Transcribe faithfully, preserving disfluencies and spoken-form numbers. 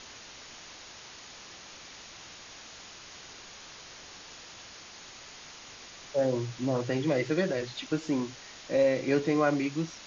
É, não, tem demais, isso é verdade. Tipo assim, é, eu tenho amigos